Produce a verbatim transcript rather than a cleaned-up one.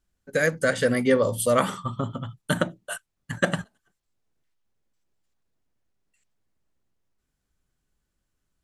تعبت عشان اجيبها بصراحة.